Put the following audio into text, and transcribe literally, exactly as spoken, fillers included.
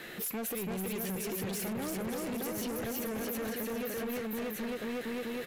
Смотри, смотри, смотри,